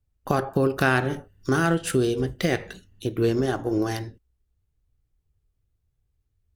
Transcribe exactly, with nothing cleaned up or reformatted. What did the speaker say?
Kot pol kare maro cwer matek i dwe me abungwen.